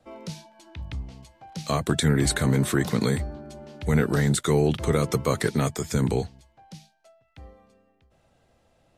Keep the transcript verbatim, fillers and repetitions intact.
Opportunities come infrequently. When it rains gold, put out the bucket, not the thimble.